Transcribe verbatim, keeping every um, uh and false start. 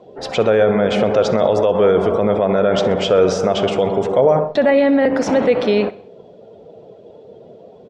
Sprzedajemy świąteczne ozdoby wykonywane ręcznie przez naszych członków koła. Sprzedajemy kosmetyki.